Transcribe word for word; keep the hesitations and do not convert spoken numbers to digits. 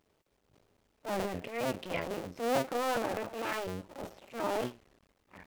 Roedd y dreigiau'n ddwy gôl ar y blaen wrth droi ac